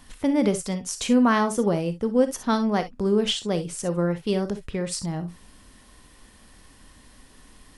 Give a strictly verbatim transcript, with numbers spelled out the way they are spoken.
Off in the distance, two miles away, the woods hung like bluish lace over a field of pure snow.